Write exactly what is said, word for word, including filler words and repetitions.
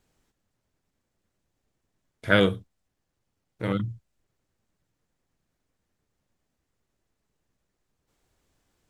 حلو. تمام.